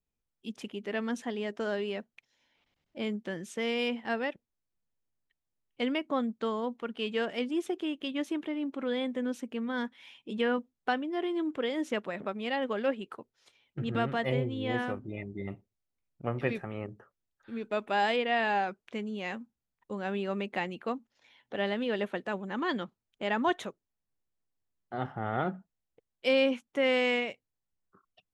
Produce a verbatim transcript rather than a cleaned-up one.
Y chiquito era más salida todavía. Entonces, a ver, él me contó, porque yo, él dice que, que yo siempre era imprudente, no sé qué más. Y yo, para mí no era una imprudencia, pues, para mí era algo lógico. Mi Ujú, papá ey, eso, tenía, bien, bien. Buen mi, pensamiento. mi papá era, tenía un amigo mecánico, pero al amigo le faltaba una mano, era mocho. Ajá. Este,